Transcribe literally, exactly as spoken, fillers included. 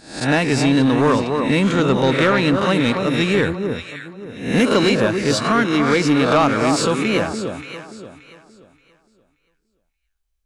magazine in the world named her the Bulgarian Playmate of the Year. Nicolita is currently raising a daughter in Sofia.